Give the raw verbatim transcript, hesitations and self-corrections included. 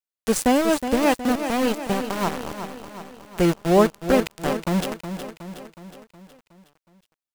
The sailors dared not raise their eyes. They wore bricks